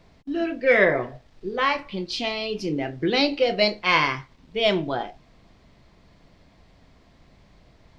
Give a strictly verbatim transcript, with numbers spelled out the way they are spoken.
Little girl, life can change in the blink of an eye. Then what?